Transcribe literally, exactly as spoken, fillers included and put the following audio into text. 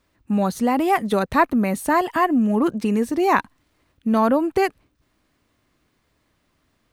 ᱢᱚᱥᱞᱟ ᱨᱮᱭᱟᱜ ᱡᱚᱛᱷᱟᱛ ᱢᱮᱥᱟᱞ ᱟᱨ ᱢᱩᱲᱩᱫ ᱡᱤᱱᱤᱥ ᱨᱮᱭᱟᱜ ᱱᱚᱨᱚᱢᱛᱮᱫ